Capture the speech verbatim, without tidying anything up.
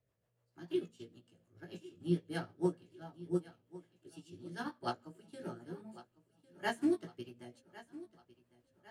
Смотри, учебники, окружающий мир, биология, зоология, посещение зоопарков и террариумов, просмотр передач, просмотр передач.